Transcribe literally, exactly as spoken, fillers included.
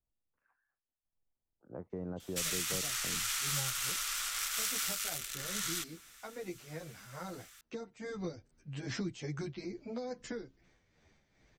la que en la ciudad de Gotham.